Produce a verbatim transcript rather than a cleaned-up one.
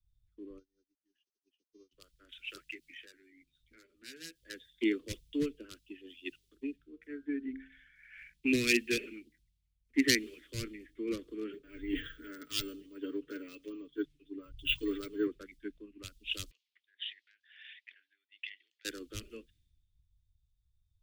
uralni az időseket és a Kolozsvár képviselői mellett. Ez fél hattól, tehát tizenhét harminctól kezdődik. Majd tizennyolc harminctól a kolozsvári állami magyar operában, a főkonzulátus, Kolozsvár Magyarországi főkonzulátusában kezdődik egy opera gála.